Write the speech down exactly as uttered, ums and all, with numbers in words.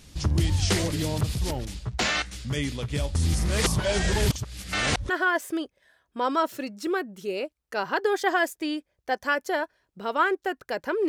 with Shorty on the throne. Made like Elton's next president. अस्मि मम fridge मध्ये कः दोषः अस्ति तथा च भवान् तत् कथं